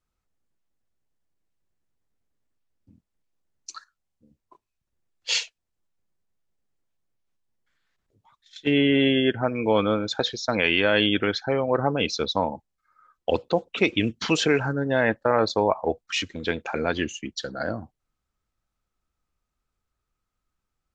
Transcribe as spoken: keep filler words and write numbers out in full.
확실한 거는 사실상 에이아이를 사용을 함에 있어서 어떻게 인풋을 하느냐에 따라서 아웃풋이 굉장히 달라질 수 있잖아요.